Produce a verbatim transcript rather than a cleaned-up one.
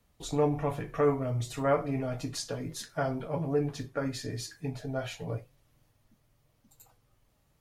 non-profit programs throughout the United States and, on a limited basis, internationally.